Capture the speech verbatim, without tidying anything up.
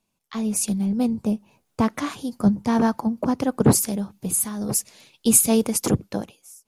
Adicionalmente, Takagi contaba con cuatro cruceros pesados y seis destructores.